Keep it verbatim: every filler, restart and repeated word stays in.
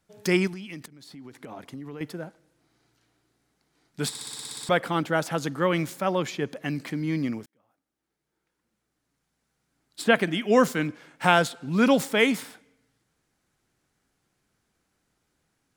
daily intimacy with God. Can you relate to that? The by contrast, has a growing fellowship and communion with God. Second, the orphan has little faith